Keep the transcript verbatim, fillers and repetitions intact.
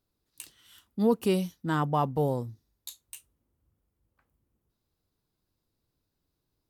Nwoke na-agba bọọlụ